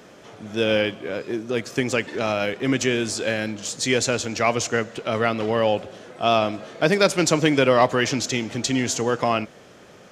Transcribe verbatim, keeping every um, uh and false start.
the uh, like things like uh, images and C S S and JavaScript around the world. Um, I think that's been something that our operations team continues to work on.